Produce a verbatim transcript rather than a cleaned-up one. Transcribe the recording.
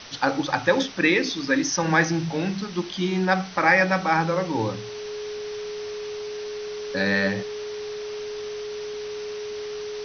até os preços ali são mais em conta do que na praia da Barra da Lagoa. É...